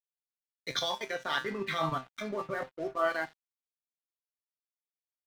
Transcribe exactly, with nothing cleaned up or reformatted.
ไอ้ของเอกสารที่มึงทำอ่ะข้างบนเขาแอปปุ๊บแล้วนะ